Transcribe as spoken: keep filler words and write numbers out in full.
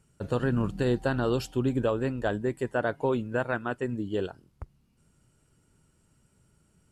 Datorren urteetan adosturik dauden galdeketarako indarra ematen diela.